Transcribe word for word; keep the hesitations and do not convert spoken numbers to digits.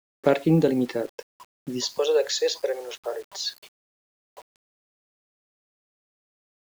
Pàrquing delimitat, i disposa d'accés per a minusvàlids.